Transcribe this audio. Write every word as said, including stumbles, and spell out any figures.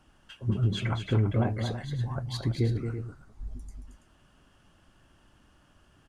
from instructing blacks and whites to give.